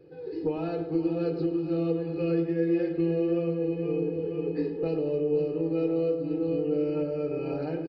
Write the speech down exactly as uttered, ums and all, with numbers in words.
خواهر کدومت رو بزا میخوای گریه کن من آروم آروم برات میکنم